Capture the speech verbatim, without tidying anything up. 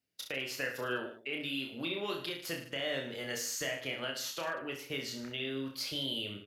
space there for Indy. We will get to them in a second. Let's start with his new team.